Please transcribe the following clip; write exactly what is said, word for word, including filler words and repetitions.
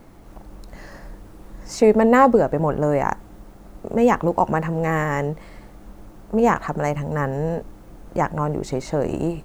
ชีวิตมันน่าเบื่อไปหมดเลยอะไม่อยากลุกออกมาทำงานไม่อยากทำอะไรทั้งนั้นอยากนอนอยู่เฉย